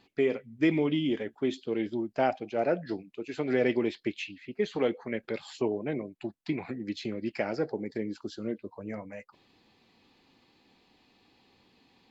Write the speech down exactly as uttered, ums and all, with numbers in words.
per demolire questo risultato già raggiunto ci sono delle regole specifiche, solo alcune persone, non tutti, non il vicino di casa, può mettere in discussione il tuo cognome. Ecco.